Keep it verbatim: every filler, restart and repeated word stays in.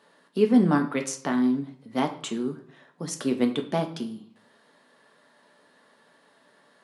Given Margaret's time, that too was given to Patty.